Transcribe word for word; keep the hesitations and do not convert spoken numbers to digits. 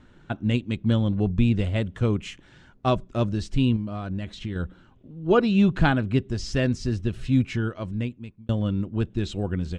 Nate McMillan will be the head coach of, of this team uh, next year. What do you kind of get the sense is the future of Nate McMillan with this organization?